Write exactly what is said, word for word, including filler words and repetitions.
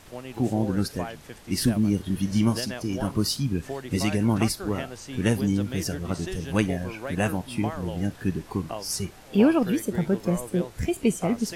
courant de nostalgie, des souvenirs d'une vie d'immensité et d'impossible, mais également l'espoir que l'avenir réservera de tels voyages, que l'aventure ne vient que de commencer. Et aujourd'hui, c'est un podcast très spécial puisque